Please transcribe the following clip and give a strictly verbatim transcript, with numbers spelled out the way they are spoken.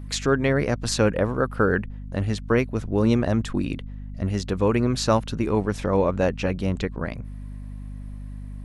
extraordinary episode ever occurred than his break with William M. Tweed and his devoting himself to the overthrow of that gigantic ring.